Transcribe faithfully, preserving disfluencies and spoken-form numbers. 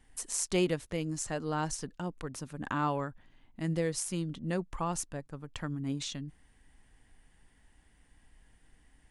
state of things had lasted upwards of an hour, and there seemed no prospect of a termination.